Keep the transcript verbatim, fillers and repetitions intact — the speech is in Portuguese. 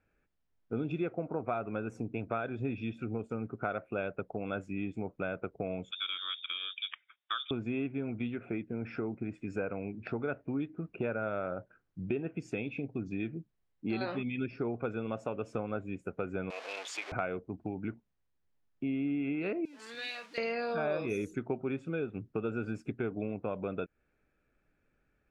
eu não diria comprovado, mas assim, tem vários registros mostrando que o cara fleta com o nazismo, fleta com... Inclusive, um vídeo feito em um show que eles fizeram, um show gratuito, que era beneficente, inclusive, e ele uhum. termina o show fazendo uma saudação nazista, fazendo um Sieg Heil pro público. E é isso. Meu Deus! É, e aí ficou por isso mesmo. Todas as vezes que perguntam a banda